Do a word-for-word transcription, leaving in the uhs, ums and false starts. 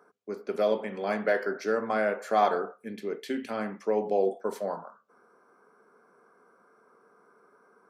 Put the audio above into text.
with developing linebacker Jeremiah Trotter into a two-time Pro Bowl performer.